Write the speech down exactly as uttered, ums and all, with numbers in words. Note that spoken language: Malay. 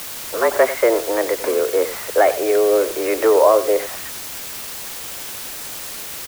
My question another to you is, like, you you do all this